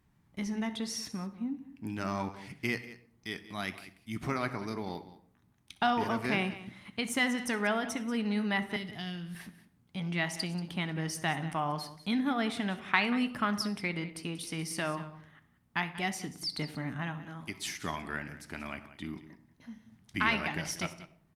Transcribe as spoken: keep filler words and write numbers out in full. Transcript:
Isn't that just smoking? No, it it like you put like a little. Oh, okay. It. it says it's a relatively new method of ingesting cannabis that involves inhalation of highly concentrated T H C. So I guess it's different. I don't know. It's stronger and it's gonna like do. Be I like gotta a, stick. A,